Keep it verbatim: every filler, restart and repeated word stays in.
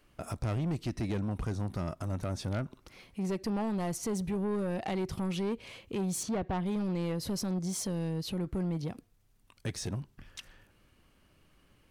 à Paris, mais qui est également présente à, à l'international. Exactement, on a seize bureaux euh, à l'étranger et ici à Paris, on est soixante-dix euh, sur le pôle média. Excellent.